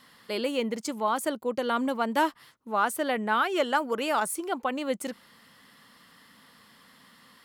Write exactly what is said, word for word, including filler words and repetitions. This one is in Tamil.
காலையில எந்திரிச்சு வாசல் கூட்டலாம்னு வந்தா வாசல்ல நாய் எல்லாம் ஒரே அசிங்கம் பண்ணி வச்சிருக்கு.